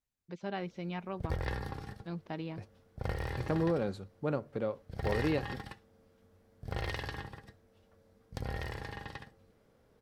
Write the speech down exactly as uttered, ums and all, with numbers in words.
Empezar a diseñar ropa. Me gustaría. Está muy bueno eso. Bueno, pero podría...